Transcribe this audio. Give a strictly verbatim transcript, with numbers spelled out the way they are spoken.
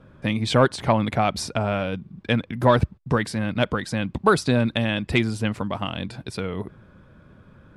thing. He starts calling the cops, uh, and Garth breaks in, not breaks in, but bursts in and tases him from behind. So